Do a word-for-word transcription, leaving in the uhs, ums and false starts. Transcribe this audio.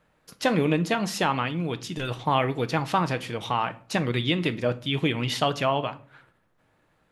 酱油能这样下吗？因为我记得的话，如果这样放下去的话，酱油的烟点比较低，会容易烧焦吧？